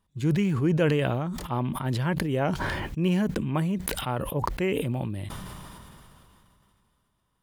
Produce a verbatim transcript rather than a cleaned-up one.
ᱡᱩᱫᱤ ᱦᱩᱭ ᱫᱟᱲᱮᱭᱟᱜᱼᱟ, ᱟᱢ ᱟᱡᱷᱟᱴ ᱨᱮᱭᱟᱜ ᱱᱤᱦᱟᱹᱛ ᱢᱟᱹᱦᱤᱛ ᱟᱨ ᱚᱠᱛᱮ ᱮᱢᱚᱜ ᱢᱮ ᱾